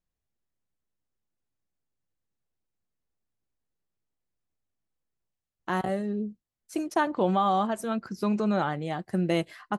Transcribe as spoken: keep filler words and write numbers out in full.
아유, 칭찬 고마워. 하지만 그 정도는 아니야. 근데, 아,